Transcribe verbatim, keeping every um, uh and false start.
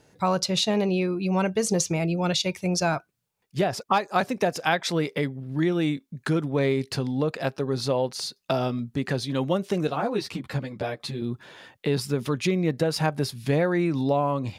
politician and you you want a businessman, you want to shake things up. Yes, I, I think that's actually a really good way to look at the results um, because, you know, one thing that I always keep coming back to is that Virginia does have this very long